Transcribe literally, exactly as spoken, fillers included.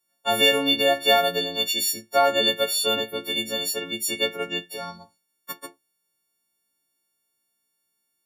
Avere un'idea chiara delle necessità delle persone che utilizzano i servizi che progettiamo.